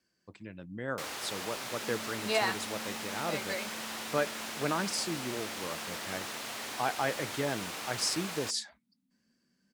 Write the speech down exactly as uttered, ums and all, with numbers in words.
looking in a mirror. So what, what they're bringing to Yeah. it is what they get out I of it. agree. But when I see your work, okay, I, I again, I see this.